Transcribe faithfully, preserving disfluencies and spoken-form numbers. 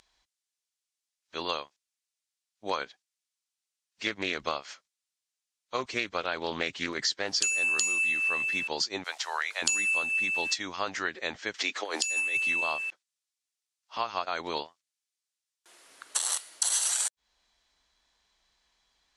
Below. What? Give me a buff. Okay, but I will make you expensive and remove you from people's inventory and refund people two hundred fifty coins and make you up. Haha, I will.